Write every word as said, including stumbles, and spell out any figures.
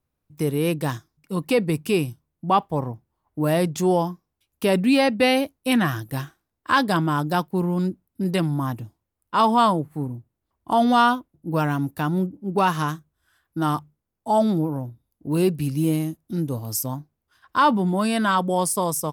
tere ịga. Oke bekee gbapụrụ wee jụọ, kedu ebe ị na-aga? Aga m agakwuru ndị mmadụ. Ahụhụ ahụ kwuru, ọnwa gwara m ka m gwa ha na ọ nwụrụ wee bilie ndụ ọzọ. Abụ m onye na-agba ọsọ ọsọ